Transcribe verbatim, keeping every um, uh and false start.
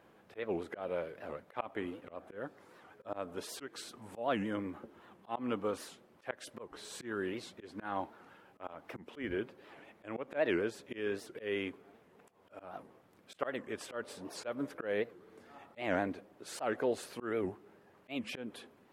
table's got a, a copy out there. Uh, the six-volume omnibus textbook series is now uh, completed, and what that is is a uh, starting. It starts in seventh grade and cycles through ancient